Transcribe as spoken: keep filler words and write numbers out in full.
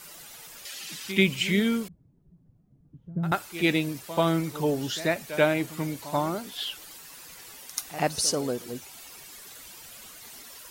Did you start getting phone calls that day from clients? Absolutely.